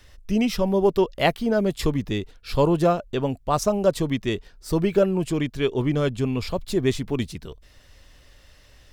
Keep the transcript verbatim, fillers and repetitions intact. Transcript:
তিনি সম্ভবত একই নামের ছবিতে সরোজা এবং পাসাঙ্গা ছবিতে সোবিকান্নু চরিত্রে অভিনয়ের জন্য সবচেয়ে বেশি পরিচিত।